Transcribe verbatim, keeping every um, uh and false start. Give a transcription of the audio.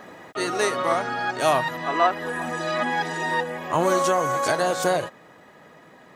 It's lit, bro. Yo. Hello? I'm with Joe. Got that fat.